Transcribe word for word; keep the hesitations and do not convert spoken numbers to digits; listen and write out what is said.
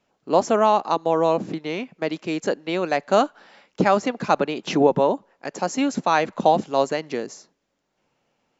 Loceryl Amorolfine Medicated Nail Lacquer, Calcium Carbonate Chewable, and Tussils five Cough Lozenges.